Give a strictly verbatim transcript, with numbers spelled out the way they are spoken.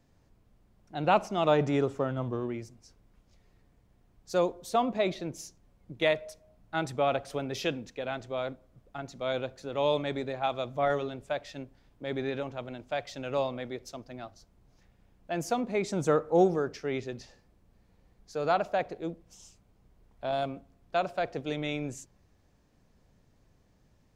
And that's not ideal for a number of reasons. So some patients get antibiotics when they shouldn't get antibi- antibiotics at all. Maybe they have a viral infection. Maybe they don't have an infection at all. Maybe it's something else. Then some patients are over-treated. So that, effect- oops, um, that effectively means